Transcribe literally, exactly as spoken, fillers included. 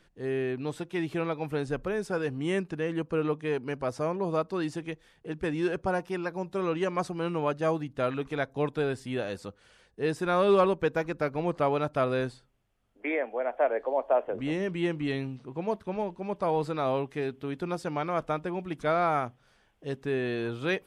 Eh, no sé qué dijeron en la conferencia de prensa, desmienten ellos, pero lo que me pasaron los datos dice que el pedido es para que la Contraloría más o menos no vaya a auditarlo y que la Corte decida eso. Eh, senador Eduardo Peta, ¿qué tal? ¿Cómo está? Buenas tardes. Bien, buenas tardes. ¿Cómo estás, Celso? Bien, bien, bien. ¿Cómo, cómo, cómo está vos, senador? Que tuviste una semana bastante complicada este, re,